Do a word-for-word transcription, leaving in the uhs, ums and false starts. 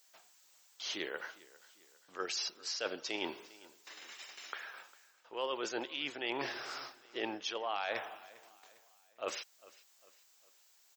here. Verse seventeen. Well, it was an evening in July of